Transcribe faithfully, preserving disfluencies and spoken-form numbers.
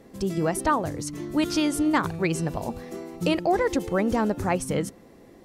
U S dollars, which is not reasonable. In order to bring down the prices,